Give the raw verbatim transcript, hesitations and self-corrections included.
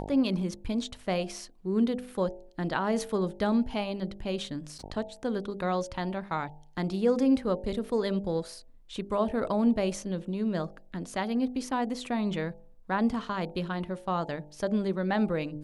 Something in his pinched face, wounded foot, and eyes full of dumb pain and patience touched the little girl's tender heart, and yielding to a pitiful impulse, she brought her own basin of new milk and, setting it beside the stranger, ran to hide behind her father, suddenly remembering